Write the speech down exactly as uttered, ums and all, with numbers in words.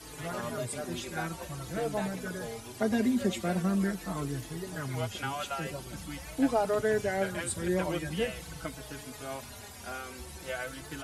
کشور و در این کشور هم به فعالیت‌های نمایشی او قراره در روزهای آینده